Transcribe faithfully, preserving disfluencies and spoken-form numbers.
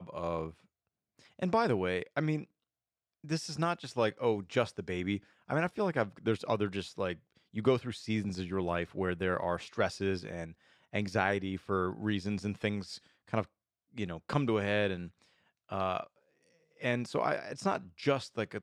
of, and by the way, I mean, this is not just like, oh, just the baby. I mean, I feel like I've, there's other just like, you go through seasons of your life where there are stresses and anxiety for reasons and things kind of, you know, come to a head. And, uh, and so I, it's not just like a,